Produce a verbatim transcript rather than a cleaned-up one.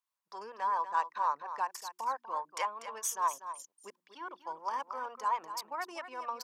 Blue Nile dot com have got sparkle down to a science, with beautiful lab-grown diamonds worthy of your most